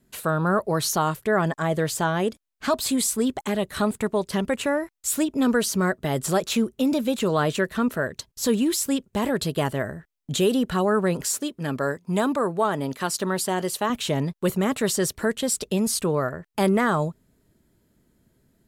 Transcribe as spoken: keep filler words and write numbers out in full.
Firmer or softer on either side? Helps you sleep at a comfortable temperature? Sleep Number Smart Beds let you individualize your comfort, so you sleep better together. J D Power ranks Sleep Number number one in customer satisfaction with mattresses purchased in-store. And now,